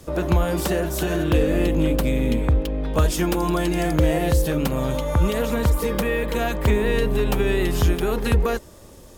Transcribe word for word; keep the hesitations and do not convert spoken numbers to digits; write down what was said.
Топит в моем сердце ледники. Почему мы не вместе вновь? Нежность к тебе, как Эдельвейс, живет и по...